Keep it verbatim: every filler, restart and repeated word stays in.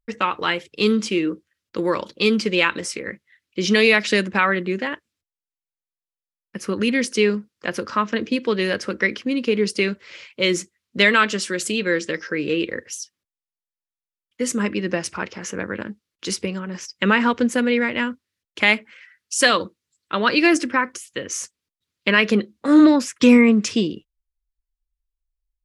thought life into the world, into the atmosphere. Did you know you actually have the power to do that? That's what leaders do. That's what confident people do. That's what great communicators do, is they're not just receivers, they're creators. This might be the best podcast I've ever done. Just being honest. Am I helping somebody right now? Okay. So I want you guys to practice this. And I can almost guarantee